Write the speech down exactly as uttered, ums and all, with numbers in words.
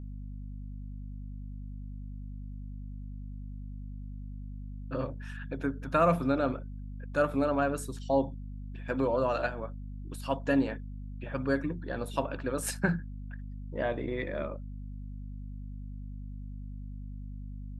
اه. انت أنت تعرف ان انا تعرف ان انا معايا بس اصحاب بيحبوا يقعدوا على قهوه، واصحاب تانية بيحبوا ياكلوا، يعني اصحاب اكل بس. يعني ايه؟